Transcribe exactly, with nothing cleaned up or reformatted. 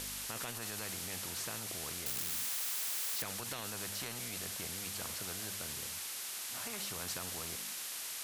那干脆就在里面读《三国演义》。想不到那个监狱的典狱长是个日本人，他也喜欢《三国演义》。